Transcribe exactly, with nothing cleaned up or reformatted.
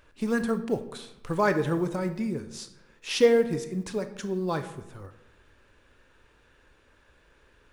He lent her books, provided her with ideas, shared his intellectual life with her.